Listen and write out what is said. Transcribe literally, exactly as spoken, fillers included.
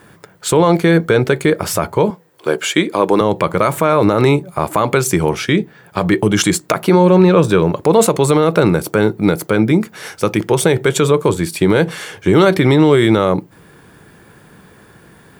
Solanke, Benteke a Sako lepší, alebo naopak Rafael, Nani a Van Persie horší, aby odišli s takým ohromným rozdielom. A potom sa pozrieme na ten net, spend, net spending. Za tých posledných päť šesť rokov zistíme, že United minulý na